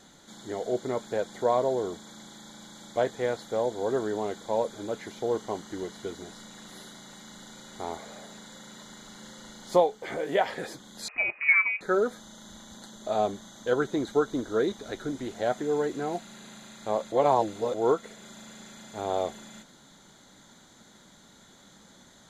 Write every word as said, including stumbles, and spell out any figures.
you know, open up that throttle or bypass valve or whatever you want to call it, and let your solar pump do its business. Uh, so, yeah, curve. Um, everything's working great. I couldn't be happier right now. Uh, what a work. Uh,